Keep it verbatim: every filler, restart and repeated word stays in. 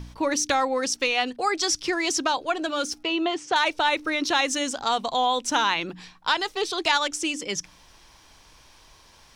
core Star Wars fan, or just curious about one of the most famous sci-fi franchises of all time, Unofficial Galaxies is